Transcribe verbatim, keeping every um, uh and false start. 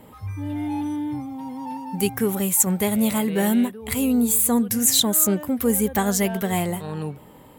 Découvrez son dernier album réunissant douze chansons composées par Jacques Brel.